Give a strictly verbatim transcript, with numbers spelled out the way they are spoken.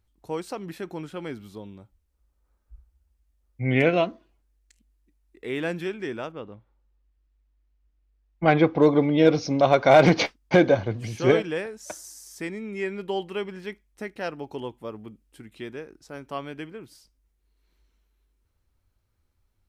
koysam bir şey konuşamayız biz onunla. Niye lan? Eğlenceli değil abi adam. Bence programın yarısında hakaret eder bize. Şöyle, senin yerini doldurabilecek tek herbokolog var bu Türkiye'de. Sen tahmin edebilir misin?